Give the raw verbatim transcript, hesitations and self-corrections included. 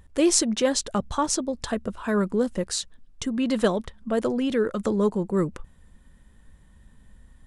They suggest a possible type of hieroglyphics to be developed by the leader of the local group.